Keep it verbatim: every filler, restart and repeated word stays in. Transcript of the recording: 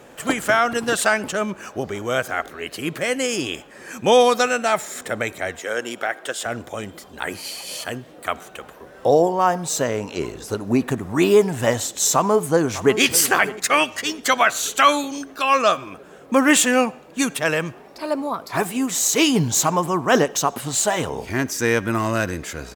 to be found in the sanctum will be worth a pretty penny. More than enough to make our journey back to Sunpoint nice and comfortable. All I'm saying is that we could reinvest some of those riches... It's like talking to a stone golem. Mauricio, you tell him. Tell him what? Have you seen some of the relics up for sale? Can't say I've been all that interested.